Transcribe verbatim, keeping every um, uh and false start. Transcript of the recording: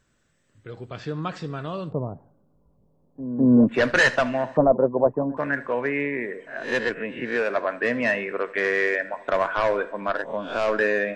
Preocupación máxima, ¿no, don Tomás? Siempre estamos con la preocupación con el COVID desde el principio de la pandemia y creo que hemos trabajado de forma responsable